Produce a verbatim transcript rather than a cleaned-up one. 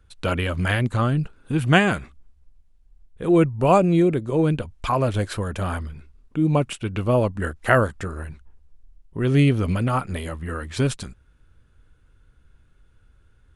Study of mankind is man. It would broaden you to go into politics for a time and do much to develop your character and relieve the monotony of your existence.